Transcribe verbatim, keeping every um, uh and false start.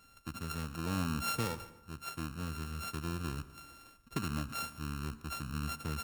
because I belong myself with the ones that I said earlier, pretty much the Bush administration.